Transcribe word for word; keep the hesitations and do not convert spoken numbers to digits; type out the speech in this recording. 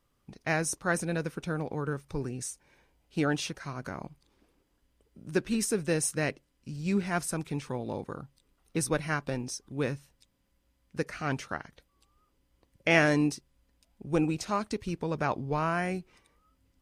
as president of the Fraternal Order of Police here in Chicago, the piece of this that you have some control over is what happens with the contract. And when we talk to people about why